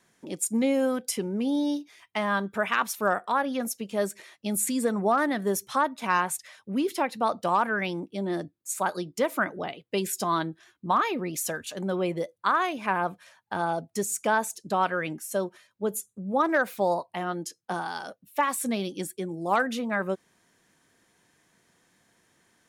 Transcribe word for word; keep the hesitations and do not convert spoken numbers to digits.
It's new to me and perhaps for our audience, because in season one of this podcast, we've talked about daughtering in a slightly different way based on my research and the way that I have uh, discussed daughtering. So what's wonderful and uh, fascinating is enlarging our vocabulary.